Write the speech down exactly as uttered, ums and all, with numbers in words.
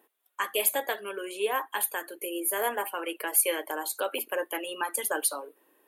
Aquesta tecnologia ha estat utilitzada en la fabricació de telescopis per obtenir imatges del Sol.